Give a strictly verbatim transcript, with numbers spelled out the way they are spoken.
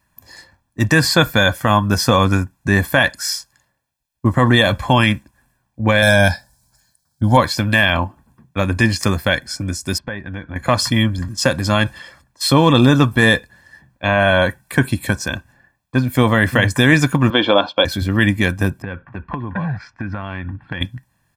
it does suffer from the sort of the, the effects. We're probably at a point where we watch them now, like the digital effects and the, the space and the, the costumes and the set design. It's all a little bit uh, cookie cutter. Doesn't feel very fresh. There is a couple of visual aspects which are really good. The the, the puzzle box design thing